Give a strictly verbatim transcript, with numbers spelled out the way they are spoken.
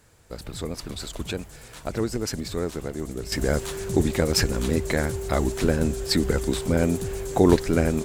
Las personas que nos escuchan a través de las emisoras de Radio Universidad ubicadas en Ameca, Autlán, Ciudad Guzmán, Colotlán,